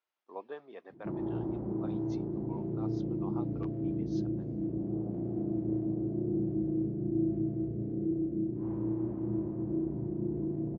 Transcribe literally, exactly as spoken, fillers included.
Plodem je nepravidelně pukající tobolka s mnoha drobnými semeny.